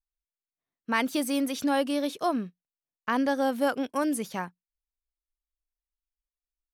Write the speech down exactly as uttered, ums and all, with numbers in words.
Manche sehen sich neugierig um, andere wirken unsicher.